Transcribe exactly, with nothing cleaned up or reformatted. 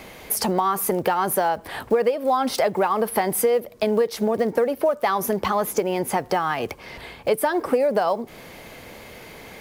To Hamas in Gaza, where they've launched a ground offensive in which more than thirty-four thousand Palestinians have died. It's unclear, though,